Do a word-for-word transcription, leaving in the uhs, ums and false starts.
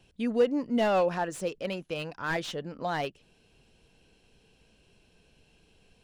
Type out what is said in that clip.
You wouldn't know how to say anything I shouldn't like.